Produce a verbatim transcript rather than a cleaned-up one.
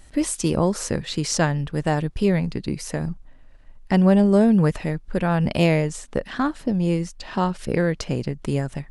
Christie also she shunned without appearing to do so, and when alone with her put on airs that half amused, half irritated the other.